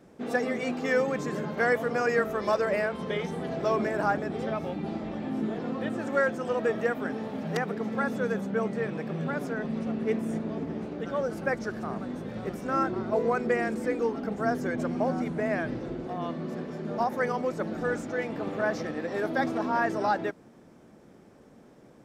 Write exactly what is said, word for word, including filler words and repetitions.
Set your E Q, which is very familiar from other amps, bass, low, mid, high, mid, treble. This is where it's a little bit different. They have a compressor that's built in. The compressor, it's, they call it Spectracom. It's not a one-band single compressor, it's a multi-band, um, offering almost a per-string compression. It, it affects the highs a lot different.